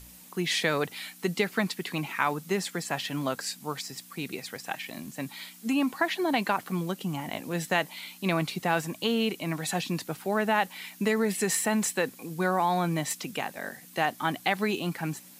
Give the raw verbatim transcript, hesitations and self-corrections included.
showed the difference between how this recession looks versus previous recessions. And the impression that I got from looking at it was that, you know, in two thousand eight, in recessions before that, there was this sense that we're all in this together, that on every income